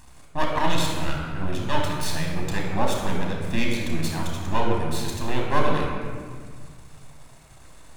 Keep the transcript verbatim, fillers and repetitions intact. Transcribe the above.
What honest man, who is not insane, would take lost women and thieves into his house to dwell with him sisterly or brotherly?